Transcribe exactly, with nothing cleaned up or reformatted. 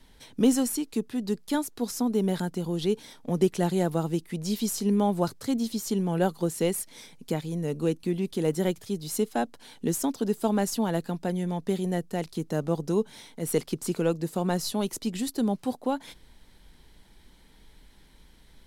mais aussi que plus de quinze pour cent des mères interrogées ont déclaré avoir vécu difficilement, voire très difficilement leur grossesse. Karine Goët-Geluck est la directrice du C F A P, le centre de formation à l'accompagnement périnatal qui est à Bordeaux. Celle qui est psychologue de formation explique justement pourquoi